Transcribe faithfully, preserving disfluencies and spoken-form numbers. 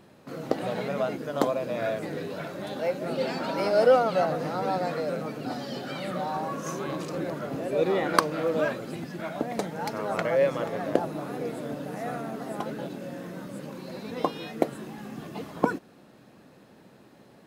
வரவே மாட்டேன்.